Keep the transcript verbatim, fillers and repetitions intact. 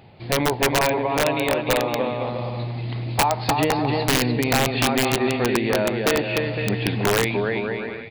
And we're providing plenty of uh, oxygen. It's being oxygenated for the uh, fish, which is great.